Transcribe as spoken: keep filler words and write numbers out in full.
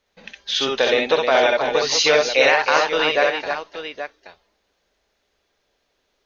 Su talento para la composición era autodidacta.